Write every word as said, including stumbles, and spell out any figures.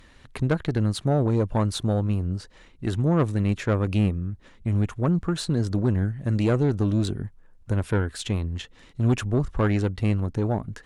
conducted in a small way upon small means, is more of the nature of a game, in which one person is the winner and the other the loser, than a fair exchange, in which both parties obtain what they want.